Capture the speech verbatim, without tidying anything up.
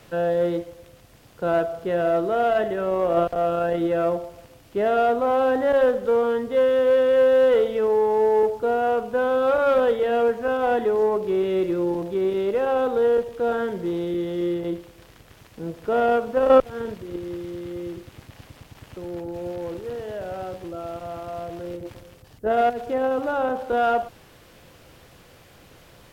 Kap kyalalo ayaw, kyalales dondeyu, когда я жалю гирю, гирялы скамбей, когда скамбей, тоже огланы, сакела сап.